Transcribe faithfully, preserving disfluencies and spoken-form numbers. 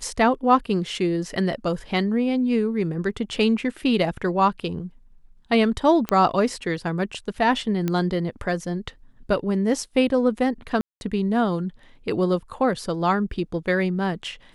stout walking shoes and that both Henry and you remember to change your feet after walking. I am told raw oysters are much the fashion in London at present, but when this fatal event comes to be known, it will of course alarm people very much,